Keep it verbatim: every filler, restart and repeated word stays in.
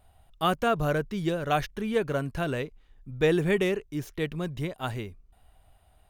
आता भारतीय राष्ट्रीय ग्रंथालय बेल्व्हेडेर इस्टेटमध्ये आहे.